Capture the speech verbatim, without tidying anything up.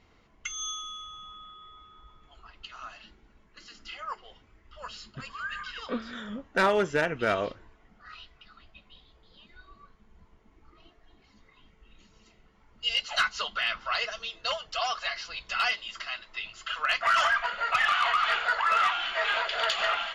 How was that about? I'm going to name you It's not so bad, right? I mean, no dogs actually die in these kind of things, correct?